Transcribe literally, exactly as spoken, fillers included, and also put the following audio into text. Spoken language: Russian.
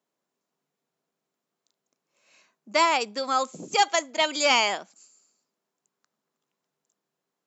дай думал все поздравляю